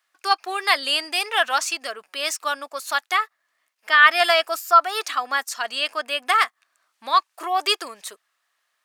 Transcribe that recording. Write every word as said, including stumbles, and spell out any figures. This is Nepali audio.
महत्त्वपूर्ण लेनदेन र रसिदहरू पेस गर्नुको सट्टा कार्यालयको सबै ठाउँमा छरिएको देख्दा म क्रोधित हुन्छु।